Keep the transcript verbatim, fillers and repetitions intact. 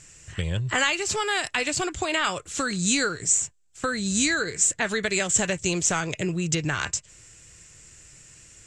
fan. And I just want to I just want to point out, for years, for years, everybody else had a theme song and we did not.